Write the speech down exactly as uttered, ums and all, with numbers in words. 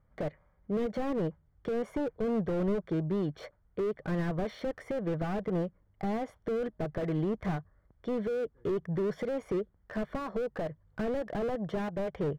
कर न जाने कैसे उन दोनों के बीच एक अनावश्यक से विवाद ने ऐस तोल पकड़ ली था कि वे एक दूसरे से खफा होकर अलग अलग जा बैठे।